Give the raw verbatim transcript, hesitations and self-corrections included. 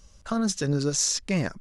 Coniston is a scamp.